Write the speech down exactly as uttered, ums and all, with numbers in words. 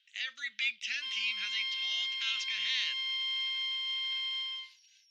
Every Big Ten team has a tall task ahead.